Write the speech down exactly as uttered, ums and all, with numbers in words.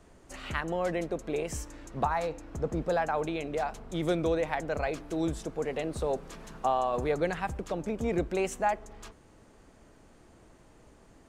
hammered into place by the people at Audi India, even though they had the right tools to put it in. So uh, we are going to have to completely replace that.